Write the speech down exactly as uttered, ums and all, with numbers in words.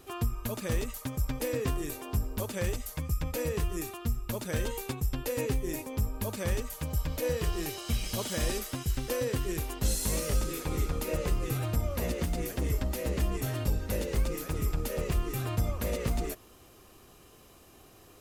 Okay, eh, eh. Okay, eh, eh. Okay, eh, eh. Okay, eh, eh. Okay, eh, eh.